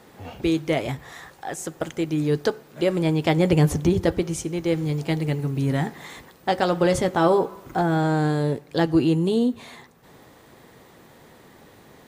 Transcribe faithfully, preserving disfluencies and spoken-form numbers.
beda ya. Seperti di YouTube dia menyanyikannya dengan sedih, tapi di sini dia menyanyikan dengan gembira. Uh, kalau boleh saya tahu uh, lagu ini